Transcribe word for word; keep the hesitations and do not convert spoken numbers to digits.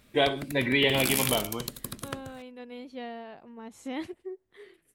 Gak negeri yang lagi membangun. Oh, Indonesia emasnya.